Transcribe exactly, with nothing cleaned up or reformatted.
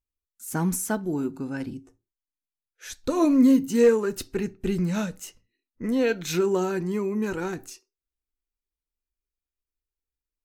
Сам с собою говорит. «Что мне делать, предпринять? Нет желания умирать».